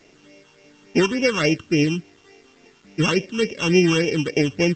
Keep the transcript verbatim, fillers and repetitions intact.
Over the right pane, right click anywhere in the open